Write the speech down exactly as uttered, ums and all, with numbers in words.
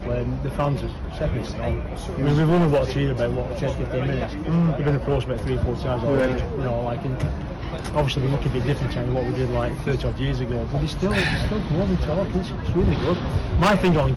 When the fans are second to none. I mean, we've only watched here about what ten to fifteen minutes. Mm. We've been approached about three or four times already. Yeah. You know, like in, obviously we're looking a bit different to what we did like thirty odd years ago. But it's still, it's still more than talk. It's, it's really good. My thing on